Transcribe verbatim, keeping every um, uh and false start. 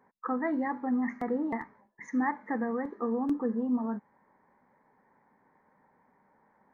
Коли яблуня старіє, смерть садовить у лунку їй молодих.